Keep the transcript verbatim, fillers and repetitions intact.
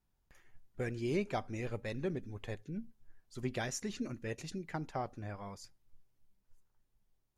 Bernier gab mehrere Bände mit Motetten sowie geistlichen und weltlichen Kantaten heraus.